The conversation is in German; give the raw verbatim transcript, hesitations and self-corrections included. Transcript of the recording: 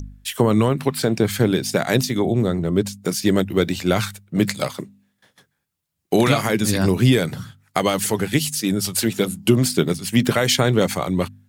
Komma neun Prozent der Fälle ist der einzige Umgang damit, dass jemand über dich lacht, mitlachen. Oder ja, halt es ja. ignorieren. Aber vor Gericht ziehen ist so ziemlich das Dümmste. Das ist wie drei Scheinwerfer anmachen.